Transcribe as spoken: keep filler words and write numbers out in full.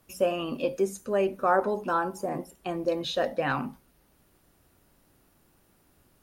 saying it displayed garbled nonsense and then shut down.